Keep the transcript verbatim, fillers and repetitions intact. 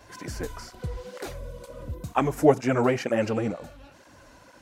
sixty-six. I'm a fourth generation Angelino.